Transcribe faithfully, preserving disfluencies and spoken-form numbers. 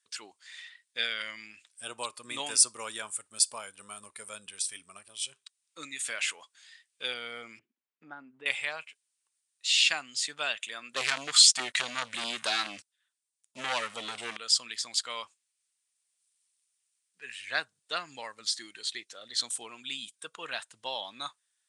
tro. Um, är det bara att de inte någon... är så bra jämfört med Spider-Man och Avengers-filmerna kanske? Ungefär så. Um, men det här känns ju verkligen... Det här måste ju kunna bli den Marvel-rulle som liksom ska rädda Marvel Studios lite. Liksom få dem lite på rätt bana.